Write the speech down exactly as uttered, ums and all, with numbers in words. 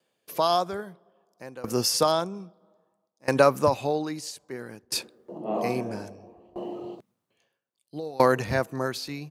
Father, and of the Son, and of the Holy Spirit. Amen. Lord, have mercy.